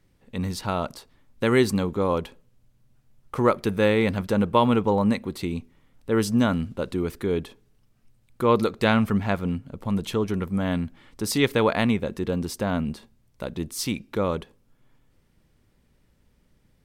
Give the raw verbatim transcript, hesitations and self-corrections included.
In his heart there is no God. Corrupted they, and have done abominable iniquity, there is none that doeth good. God looked down from heaven upon the children of men, to see if there were any that did understand, that did seek God.